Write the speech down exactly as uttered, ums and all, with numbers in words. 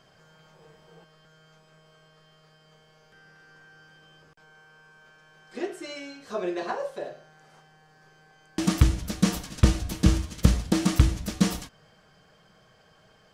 Grüezi, kann man Ihnen helfen?